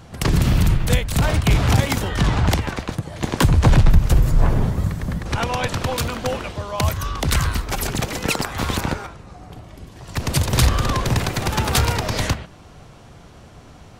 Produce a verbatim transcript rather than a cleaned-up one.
They're taking Able. Allies calling a mortar barrage.